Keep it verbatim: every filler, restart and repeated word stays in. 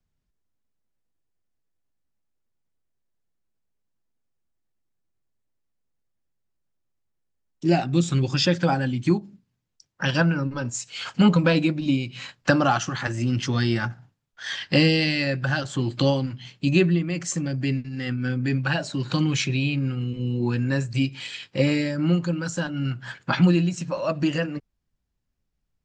لا بص، انا بخش اكتب على اليوتيوب اغاني رومانسي، ممكن بقى يجيب لي تامر عاشور حزين شويه، آه بهاء سلطان، يجيب لي ميكس ما بين ما بين بهاء سلطان وشيرين والناس دي. آه ممكن مثلا محمود الليثي في اوقات بيغني